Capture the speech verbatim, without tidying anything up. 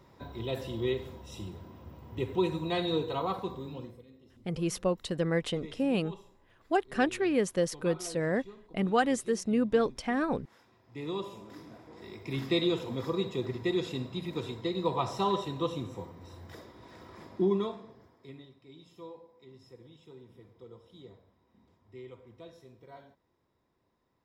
El H I V SIDA. Después de un año de trabajo tuvimos diferentes. And he spoke to the merchant king. What country is this, good sir, and what is this new built town? De dos criterios, o mejor dicho, de criterios científicos y técnicos basados en dos informes. Uno, en el que hizo el servicio de infectología del Hospital Central